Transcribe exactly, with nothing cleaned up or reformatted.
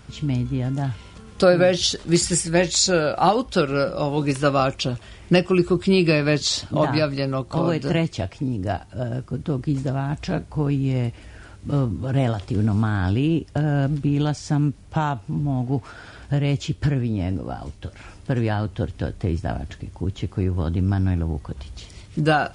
medija, da. To je već, vi ste već autor ovog izdavača. Nekoliko knjiga je već da, objavljeno. Kod... Ovo je treća knjiga uh, kod tog izdavača koji je uh, relativno mali. Uh, bila sam, pa mogu reći, prvi njegov autor. Prvi autor to, te izdavačke kuće koju vodi Manojlo Vukotić. Da,